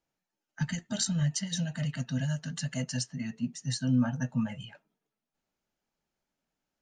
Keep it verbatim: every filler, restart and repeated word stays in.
Aquest personatge és una caricatura de tots aquests estereotips des d'un marc de comèdia.